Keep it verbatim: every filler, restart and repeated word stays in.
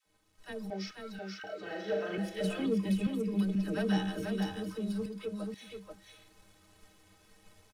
Pas grand-chose, pas grand-chose. Dans la vie, à part l'équitation, l'équitation, donc au mois d'août là-bas, bah, bah, faut nous occuper, quoi.